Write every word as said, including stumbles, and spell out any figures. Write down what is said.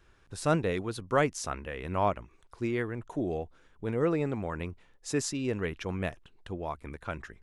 The Sunday was a bright Sunday in autumn, clear and cool, when early in the morning Sissy and Rachel met to walk in the country.